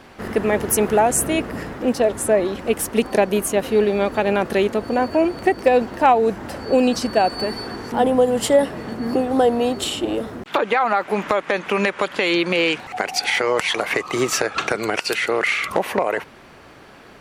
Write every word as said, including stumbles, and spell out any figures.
Cât mai puțin plastic, încerc să-i explic tradiția fiului meu care n-a trăit-o până acum. Cred că caut unicitate. Animăluțe, cu mai mici și... Totdeauna cumpăr pentru nepoței mei. Mărțișor și la fetiță, tot mărțișor, o floare.